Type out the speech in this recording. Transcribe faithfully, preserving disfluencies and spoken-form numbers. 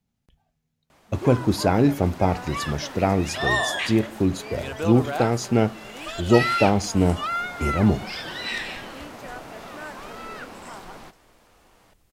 A quel cussagl fan part ils mastrals dals circuls da Surtasna, Sottasna e Ramosch.